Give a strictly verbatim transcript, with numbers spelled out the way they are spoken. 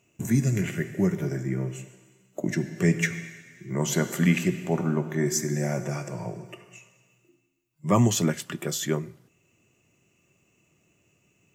Olvidan el recuerdo de Dios, cuyo pecho no se aflige por lo que se le ha dado a otros. Vamos a la explicación.